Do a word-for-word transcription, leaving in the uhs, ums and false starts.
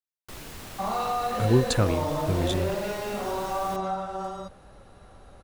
I will tell you, he resumed.